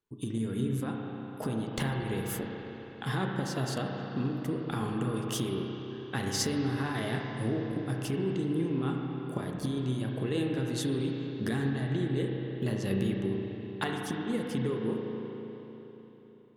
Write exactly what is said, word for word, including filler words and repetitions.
iliyoiva kwenye tawi refu. Hapa sasa mtu aondoe kiu. Alisema haya huku akirudi nyuma kwa ajili ya kulenga vizuri ganda lile la zabibu. Alikimbia kidogo